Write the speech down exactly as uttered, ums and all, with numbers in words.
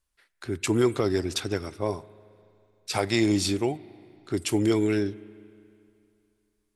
그 조명 가게를 찾아가서 자기 의지로 그 조명을